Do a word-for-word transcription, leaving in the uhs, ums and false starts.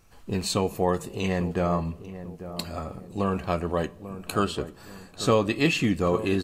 and so forth, and um, uh, learned how to write cursive. So the issue, though, is